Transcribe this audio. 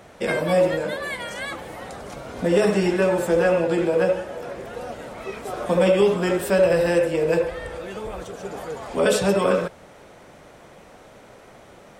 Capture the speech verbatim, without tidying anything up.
أعمالنا من يهده الله فلا مضل له ومن يضلل فلا هادي له وأشهد أن